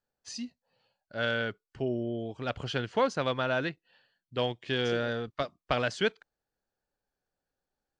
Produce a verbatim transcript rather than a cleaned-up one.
euh, pour la prochaine fois, ça va mal aller. Donc, euh, par, par la suite,